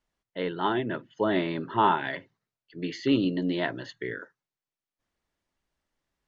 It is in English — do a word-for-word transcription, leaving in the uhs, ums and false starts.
A line of flame high can be seen in the atmosphere.